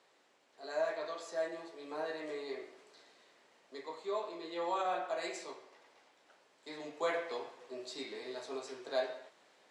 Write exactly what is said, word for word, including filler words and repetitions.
A la edad de catorce años mi madre me, me cogió y me llevó a Valparaíso, que es un puerto en Chile, en la zona central.